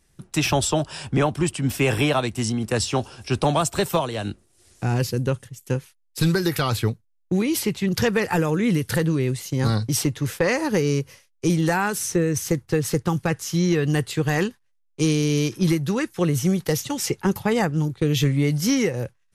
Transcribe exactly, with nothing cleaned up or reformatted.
tes chansons, mais en plus tu me fais rire avec tes imitations. Je t'embrasse très fort, Lian. Ah, j'adore Christophe. C'est une belle déclaration. Oui, c'est une très belle... Alors lui, il est très doué aussi. Hein. Ouais. Il sait tout faire et, et il a ce, cette, cette empathie naturelle. Et il est doué pour les imitations, c'est incroyable. Donc je lui ai dit... Euh,